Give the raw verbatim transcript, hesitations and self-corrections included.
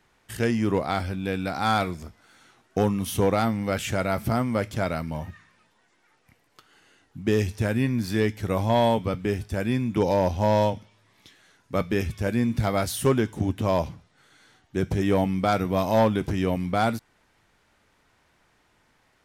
خیر اهل الارض عنصرا و شرفا و کرما. بهترین ذکرها و بهترین دعاها و بهترین توسل کوتاه به پیامبر و آل پیامبر